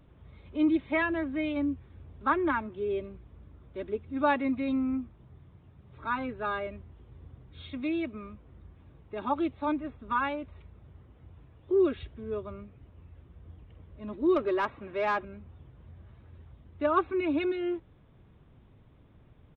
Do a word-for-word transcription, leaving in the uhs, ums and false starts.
In die Ferne sehen, wandern gehen, der Blick über den Dingen, frei sein, schweben, der Horizont ist weit, Ruhe spüren, in Ruhe gelassen werden, der offene Himmel